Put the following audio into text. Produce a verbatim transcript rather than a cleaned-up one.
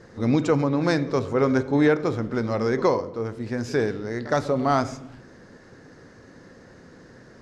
Porque muchos monumentos fueron descubiertos en pleno Art Deco. Entonces, fíjense, el caso más